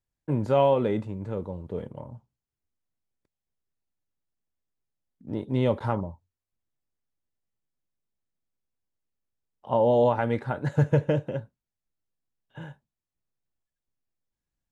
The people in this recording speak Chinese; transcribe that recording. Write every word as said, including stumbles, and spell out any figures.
你知道雷霆特工队吗？你你有看吗？哦，我我还没看。